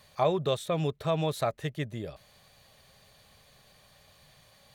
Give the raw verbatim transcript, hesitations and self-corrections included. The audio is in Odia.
ଆଉ ଦଶମୁଥ ମୋ ସାଥିକି ଦିଅ ।